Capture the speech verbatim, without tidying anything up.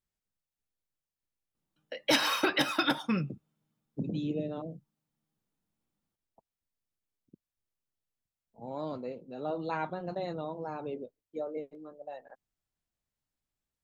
ดีเลยเนาะอ๋อเดี๋ยวเดี๋ยวเราลาบ้างก็ได้น้องลาไปแบบเที่ยวเล่นบ้างก็ได้นะ